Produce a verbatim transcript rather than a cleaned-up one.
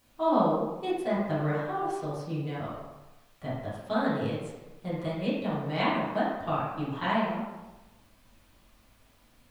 Oh, it's at the rehearsals, you know, that the fun is, and then it don't matter what part you have.